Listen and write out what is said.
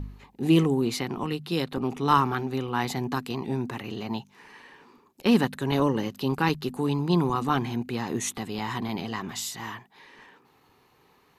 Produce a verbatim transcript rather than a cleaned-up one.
Viluisen oli kietonut laamanvillaisen takin ympärilleni. Eivätkö ne olleetkin kaikki kuin minua vanhempia ystäviä hänen elämässään?